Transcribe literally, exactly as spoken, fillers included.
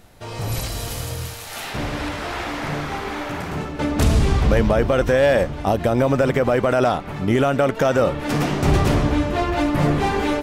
మేము భయపడితే ఆ గంగమ్మ తల్లికే భయపడాలా, నీలాంటి వాళ్ళకి కాదు.